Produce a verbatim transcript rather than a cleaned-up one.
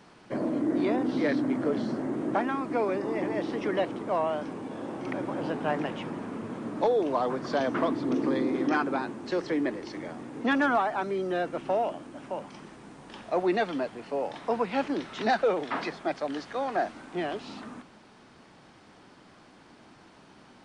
Yes, yes, because... How long ago uh, since you left, or uh, as I met you? Oh, I would say approximately around about two or three minutes ago. No, no, no, I, I mean uh, before, before. Oh, we never met before. Oh, we haven't? No, we just met on this corner. Yes.